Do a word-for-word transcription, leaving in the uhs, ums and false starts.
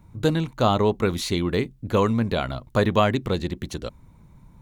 ദനൽ കാറോ പ്രവിശ്യയുടെ ഗവൺമെന്റാണ് പരിപാടി പ്രചരിപ്പിച്ചത്